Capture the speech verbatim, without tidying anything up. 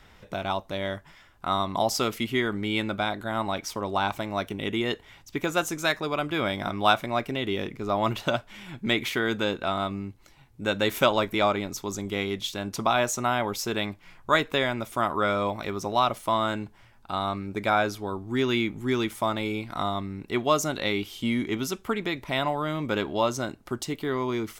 Get that out there. Um, also, if you hear me in the background, like sort of laughing like an idiot, it's because that's exactly what I'm doing. I'm laughing like an idiot because I wanted to make sure that um, that they felt like the audience was engaged. And Tobias and I were sitting right there in the front row. It was a lot of fun. Um, the guys were really, really funny. Um, it wasn't a huge, it was a pretty big panel room, but it wasn't particularly